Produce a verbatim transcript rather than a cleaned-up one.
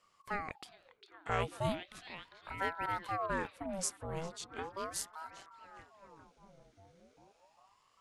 Third, I think that when I come back from this voyage, I will smoke.